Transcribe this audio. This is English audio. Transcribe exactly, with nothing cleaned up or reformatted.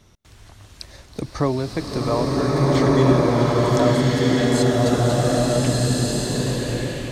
The prolific developer contributed over a thousand events to TikTok.